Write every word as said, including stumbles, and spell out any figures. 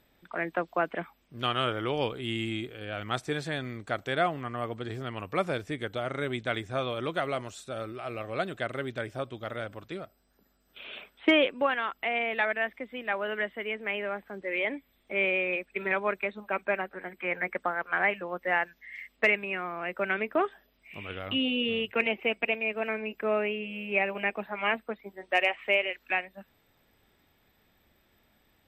con el top cuatro. No, no, desde luego. Y eh, además tienes en cartera una nueva competición de monoplaza, es decir, que tú has revitalizado, es lo que hablamos a, a lo largo del año, que has revitalizado tu carrera deportiva. Sí, bueno, eh, la verdad es que sí, la W Series me ha ido bastante bien. Eh, primero porque es un campeonato en el que no hay que pagar nada y luego te dan premio económico. Hombre, claro. Y con ese premio económico y alguna cosa más, pues intentaré hacer el plan